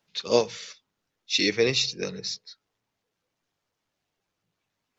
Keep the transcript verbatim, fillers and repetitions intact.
Tough. She finished the list.